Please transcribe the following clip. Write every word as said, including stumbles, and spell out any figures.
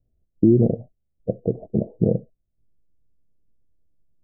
っていうのをやったりしてますね。